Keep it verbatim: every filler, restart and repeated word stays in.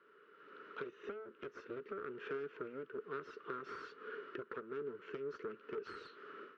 I think it's a little unfair for you to ask us to comment on things like this.